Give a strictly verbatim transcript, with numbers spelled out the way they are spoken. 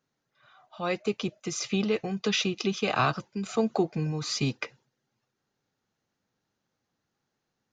Heute gibt es viele unterschiedliche Arten von Guggenmusik.